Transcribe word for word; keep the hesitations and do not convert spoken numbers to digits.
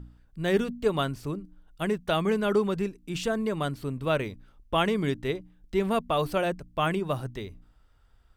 नैऋत्य मान्सून आणि तामिळनाडूमधील ईशान्य मान्सूनद्वारे पाणी मिळते तेव्हा पावसाळ्यात पाणी वाहते.